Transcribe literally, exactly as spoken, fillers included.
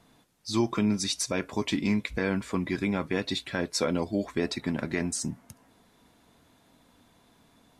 So können sich zwei Proteinquellen von geringer Wertigkeit zu einer hochwertigen ergänzen.